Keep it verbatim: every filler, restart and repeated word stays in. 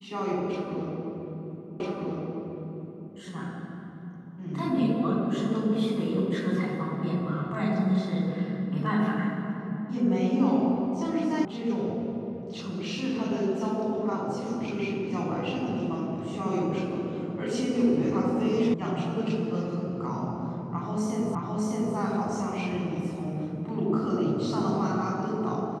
需要有这个是的。嗯。在美国不是都必须得有车才方便吗？不然真的是没办法哎。也没有，像是在这种城市，它的交通还有基础设施比较完善的地方，你不需要有车。而且纽约它非常养车的成本很高，然后现然后现在好像是你从布鲁克林上了曼哈顿岛，